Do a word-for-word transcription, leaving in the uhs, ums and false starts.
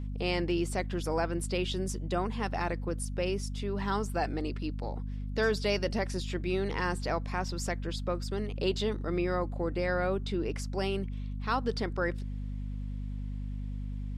And the Sector's eleven stations don't have adequate space to house that many people. Thursday, the Texas Tribune asked El Paso Sector spokesman Agent Ramiro Cordero to explain how the temporary